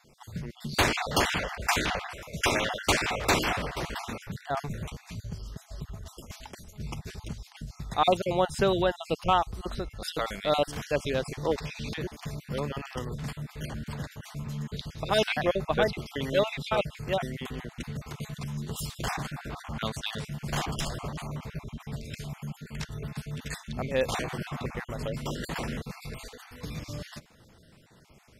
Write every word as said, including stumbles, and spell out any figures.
Eyes on one silhouette at the top. Looks like uh, that's you. That's you. Oh shit! No, no, no, no. Behind you, bro. Behind you. No, behind you. Yeah. I'm hit. I'm gonna take care of myself.